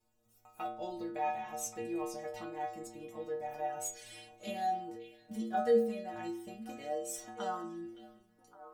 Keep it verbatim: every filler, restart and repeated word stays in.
uh, older badass, but you also have Tom Atkins being older badass. And the other thing that I think it is, um,